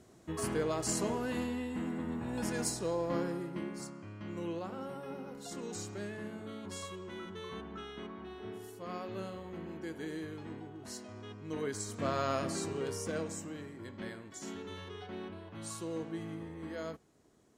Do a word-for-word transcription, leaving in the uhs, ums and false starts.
Constelações e sóis no lar suspenso falam de Deus no espaço excelso e imenso, sob a